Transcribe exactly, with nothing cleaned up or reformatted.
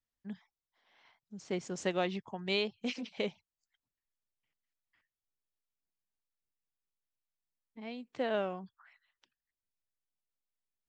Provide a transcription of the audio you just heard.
Não sei se você gosta de comer. É, então.